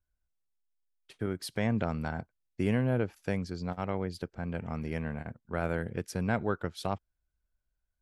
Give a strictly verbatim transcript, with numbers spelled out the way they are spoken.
To expand on that, the Internet of Things is not always dependent on the internet. Rather, it's a network of software